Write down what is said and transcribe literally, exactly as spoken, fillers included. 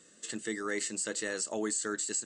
configurations such as always search,